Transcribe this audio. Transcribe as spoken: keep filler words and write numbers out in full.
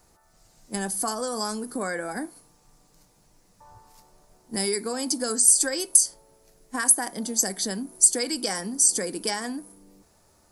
You're going to follow along the corridor. Now you're going to go straight past that intersection, straight again, straight again,